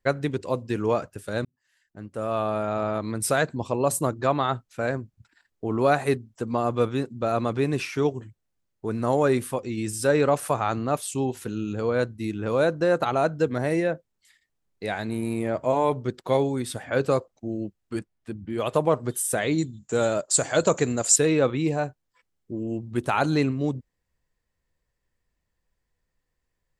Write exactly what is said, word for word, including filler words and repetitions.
الحاجات دي بتقضي الوقت، فاهم؟ انت من ساعة ما خلصنا الجامعة، فاهم؟ والواحد ما بي- بقى ما بين الشغل وان هو يف... ازاي يرفه عن نفسه في الهوايات دي. الهوايات ديت على قد ما هي يعني اه بتقوي صحتك وبت... بيعتبر بتساعد آه، صحتك النفسية بيها، وبتعلي المود.